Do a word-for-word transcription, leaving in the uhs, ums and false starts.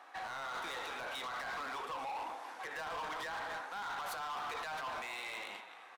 Ha, tu yang tu lelaki makan duduk semua kedah hujan. Ha, masa kedah ni